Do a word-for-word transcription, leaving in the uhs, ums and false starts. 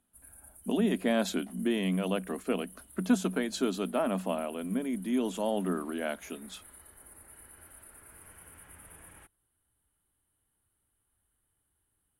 Maleic acid, being electrophilic, participates as a dienophile in many Diels-Alder reactions.